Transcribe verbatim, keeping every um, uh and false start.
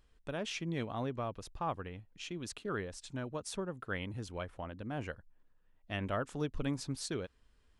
But as she knew Ali Baba's poverty, she was curious to know what sort of grain his wife wanted to measure, and artfully putting some suet